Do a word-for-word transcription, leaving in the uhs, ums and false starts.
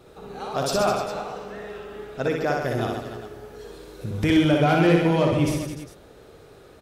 अच्छा, अरे क्या कहना, दिल लगाने को अभी